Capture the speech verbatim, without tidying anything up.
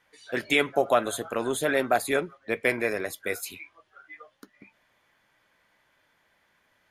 El tiempo cuando se produce la invasión depende de la especie.